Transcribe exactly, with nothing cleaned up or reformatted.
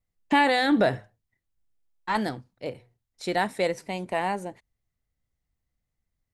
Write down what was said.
Caramba! Ah, não. É. Tirar férias, ficar em casa.